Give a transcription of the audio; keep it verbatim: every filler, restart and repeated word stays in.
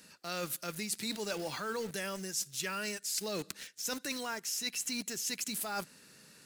of, of these people that will hurtle down this giant slope, something like sixty to sixty-five